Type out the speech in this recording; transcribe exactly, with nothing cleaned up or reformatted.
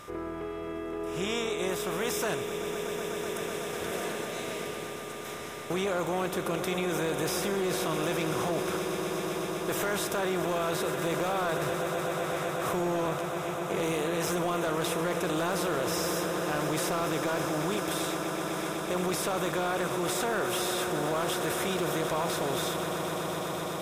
He is risen. We are going to continue the, the series on living hope. The first study was the God who is the one that resurrected Lazarus, and we saw the God who weeps. Then we saw the God who serves, who washed the feet of the apostles.